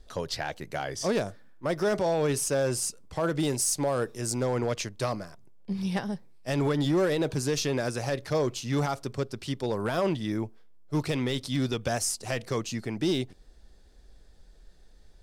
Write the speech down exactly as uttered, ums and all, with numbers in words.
Coach Hackett guys. Oh, yeah. My grandpa always says part of being smart is knowing what you're dumb at. Yeah. And when you're in a position as a head coach, you have to put the people around you who can make you the best head coach you can be.